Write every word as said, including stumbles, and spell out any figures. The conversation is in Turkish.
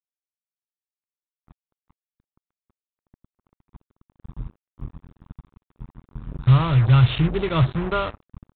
Ha ya şimdilik aslında